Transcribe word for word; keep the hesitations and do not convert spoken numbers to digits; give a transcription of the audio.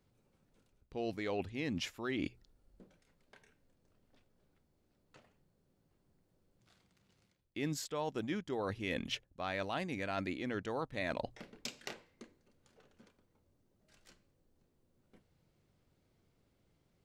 pull the old hinge free. Install the new door hinge by aligning it on the inner door panel.